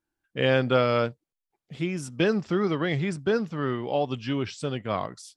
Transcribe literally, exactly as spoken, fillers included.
And uh, he's been through the ring. He's been through all the Jewish synagogues.